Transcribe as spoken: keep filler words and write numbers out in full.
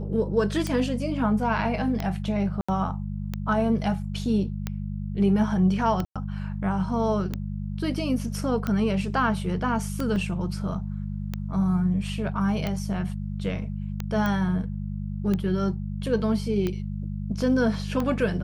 我我之前是经常在 I N F J 和 I N F P 里面横跳的，然后最近一次测可能也是大学大四的时候测，嗯，是 I S F J， 但我觉得这个东西真的说不准的，